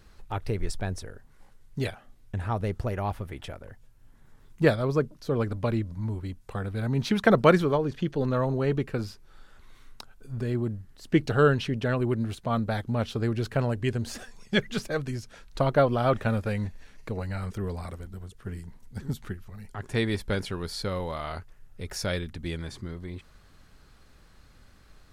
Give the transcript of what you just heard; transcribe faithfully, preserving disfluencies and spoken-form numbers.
Octavia Spencer. Yeah. And how they played off of each other. Yeah, that was like sort of like the buddy movie part of it. I mean, she was kind of buddies with all these people in their own way because they would speak to her and she generally wouldn't respond back much. So they would just kind of like be them, just have these talk out loud kind of thing going on through a lot of it. That was pretty, it was pretty funny. Octavia Spencer was so uh, excited to be in this movie.